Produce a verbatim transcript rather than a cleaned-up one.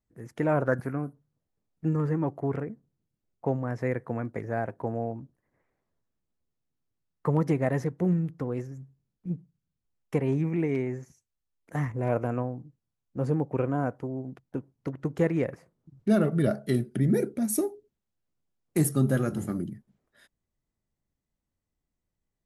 Es que la verdad yo no, no se me ocurre cómo hacer, cómo empezar, cómo, cómo llegar a ese punto. Es increíble, es... Ah, la verdad no, no se me ocurre nada. ¿Tú, tú, tú, tú qué harías? Claro, mira, el primer paso es contarle a tu familia.